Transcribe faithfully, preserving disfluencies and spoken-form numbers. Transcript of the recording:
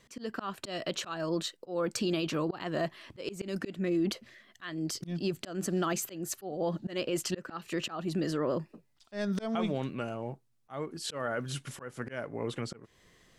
to look after a child or a teenager or whatever that is in a good mood and yeah. you've done some nice things for than it is to look after a child who's miserable. And then we... I want now. I, sorry, I just before I forget what I was going to say.